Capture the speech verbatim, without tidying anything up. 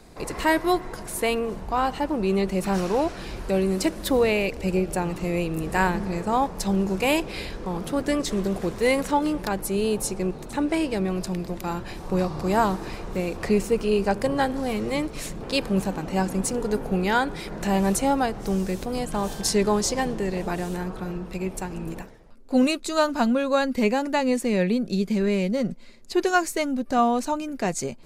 이제 탈북 학생과 탈북 민을 대상으로 열리는 최초의 백일장 대회입니다. 그래서 전국에 어, 초등, 중등, 고등, 성인까지 지금 삼백여 명 정도가 모였고요. 네, 글쓰기가 끝난 후에는 끼 봉사단, 대학생 친구들 공연, 다양한 체험활동들 통해서 좀 즐거운 시간들을 마련한 그런 백일장입니다. 국립중앙박물관 대강당에서 열린 이 대회에는 초등학생부터 성인까지